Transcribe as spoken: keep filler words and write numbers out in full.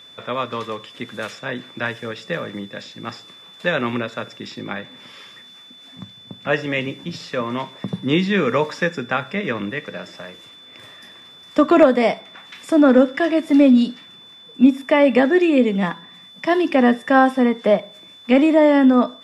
方はどうぞお聞きください。代表してお読みいたします。では野村さつき姉妹、はじめに一章のにじゅうろく節だけ読んでください。ところでそのろっかげつめに御使いガブリエルが神から使わされてガリラヤの